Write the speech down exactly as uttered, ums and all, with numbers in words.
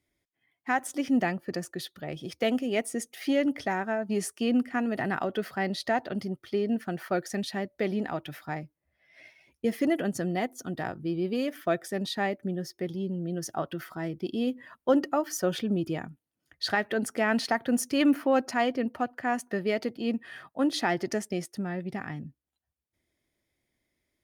Herzlichen Dank für das Gespräch. Ich denke, jetzt ist vielen klarer, wie es gehen kann mit einer autofreien Stadt und den Plänen von Volksentscheid Berlin Autofrei. Ihr findet uns im Netz unter w w w punkt volksentscheid Berlin autofrei punkt de und auf Social Media. Schreibt uns gern, schlagt uns Themen vor, teilt den Podcast, bewertet ihn und schaltet das nächste Mal wieder ein.